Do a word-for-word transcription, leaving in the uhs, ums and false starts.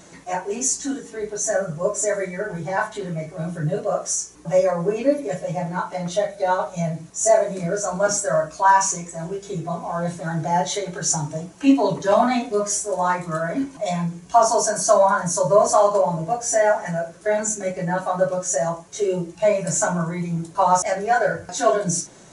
at least two to three percent of the books every year. We have to to make room for new books. They are weeded if they have not been checked out in seven years, unless they're a classic, then we keep them, or if they're in bad shape or something. People donate books to the library, and puzzles and so on, and so those all go on the book sale, and the friends make enough on the book sale to pay the summer reading cost and the other children's